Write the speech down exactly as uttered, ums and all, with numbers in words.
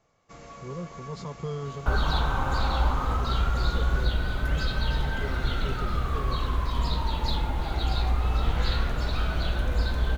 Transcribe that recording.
Voilà, je commence un peu. J'aimerais bien.